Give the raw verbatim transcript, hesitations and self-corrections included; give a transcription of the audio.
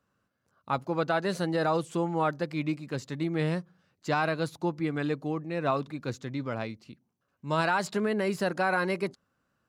آپ کو بتا دیں سنجے راؤت سوموار تک ای ڈی کی کسٹڈی میں ہے. چار اگست کو P M L a court نے راؤت کی کسٹڈی بڑھائی تھی. مہاراشٹر میں نئی سرکار آنے کے